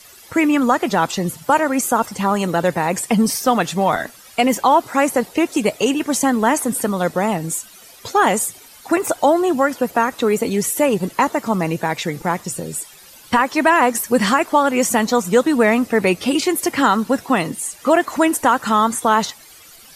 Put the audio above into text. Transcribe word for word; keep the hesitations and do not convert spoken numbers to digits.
premium luggage options, buttery soft Italian leather bags, and so much more. And is all priced at fifty to eighty percent less than similar brands. Plus, Quince only works with factories that use safe and ethical manufacturing practices. Pack your bags with high-quality essentials you'll be wearing for vacations to come with Quince. Go to quince.com slash